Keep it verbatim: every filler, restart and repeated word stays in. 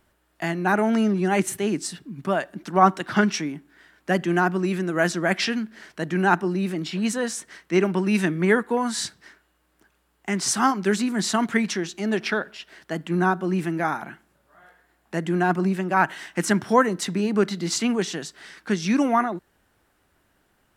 and not only in the United States, but throughout the country, that do not believe in the resurrection, that do not believe in Jesus. They don't believe in miracles. And some, there's even some preachers in the church that do not believe in God. That do not believe in God. It's important to be able to distinguish this, because you don't want to